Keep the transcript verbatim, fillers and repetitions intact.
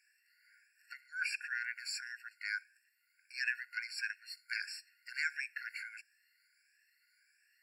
The worst creditor sovereign debt. Yet everybody said it was best, and every country was